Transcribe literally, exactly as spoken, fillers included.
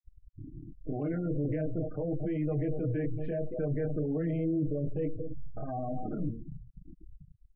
The winners will get the trophy, they'll get the big check, they'll get the ring, they'll take uh,